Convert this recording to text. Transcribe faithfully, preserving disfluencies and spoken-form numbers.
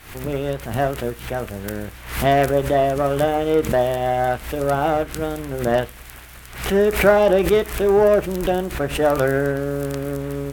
with a helter-skelter. Every devil and his best to outrun the rest, to try to get to Washington for shelter.